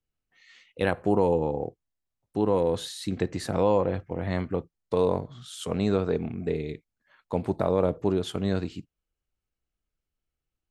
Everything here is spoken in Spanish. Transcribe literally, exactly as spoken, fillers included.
Era puro, puros sintetizadores, por ejemplo, todos sonidos de, de computadora, puros sonidos digitales